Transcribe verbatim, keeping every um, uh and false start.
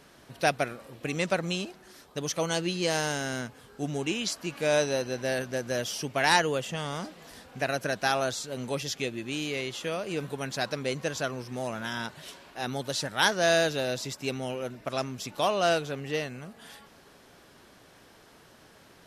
optar per, primer per mi, de buscar una via humorística, de, de, de, de superar-ho, això, de retratar les angoixes que jo vivia i això, i vam començar també a interessar-nos molt, anar a moltes xerrades, a assistir a molt, a parlar amb psicòlegs, amb gent, no?